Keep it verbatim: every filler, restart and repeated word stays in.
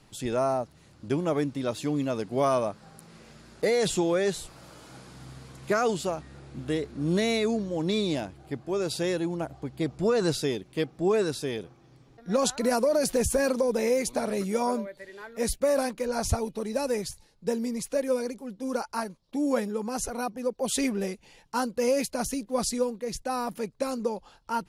de una ventilación inadecuada. Eso es causa de neumonía, que puede ser una, que puede ser, que puede ser. Los criadores de cerdo de esta región esperan que las autoridades del Ministerio de Agricultura actúen lo más rápido posible ante esta situación que está afectando a